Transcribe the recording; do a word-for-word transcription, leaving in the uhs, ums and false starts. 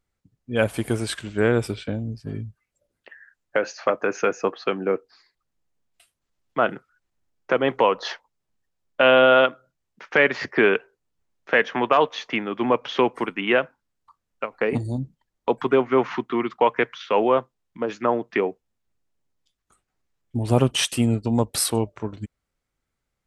E aí ficas a escrever essas cenas e. Acho que de facto essa, essa opção é melhor. Mano, também podes. Ah, preferes que preferes mudar o destino de uma pessoa por dia, ok? Uhum. Ou poder ver o futuro de qualquer pessoa, mas não o teu. Mudar o destino de uma pessoa por dia.